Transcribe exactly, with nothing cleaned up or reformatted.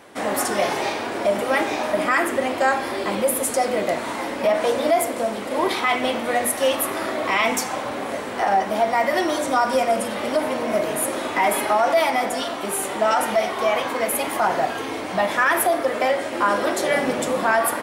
Everyone, we're Hans Brinker and his sister Gretel. They are penniless with only crude handmade wooden skates, and uh, they have neither the means nor the energy to think of winning the race, as all the energy is lost by caring for their sick father. But Hans and Gretel are good children with true hearts.